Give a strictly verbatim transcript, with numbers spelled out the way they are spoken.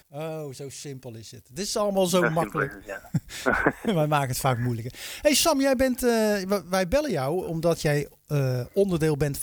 Oh, zo simpel is het. Dit is allemaal zo, zo makkelijk. Het, ja. Wij maken het vaak moeilijker. Hey Sam, jij bent, uh, wij bellen jou omdat jij uh, onderdeel bent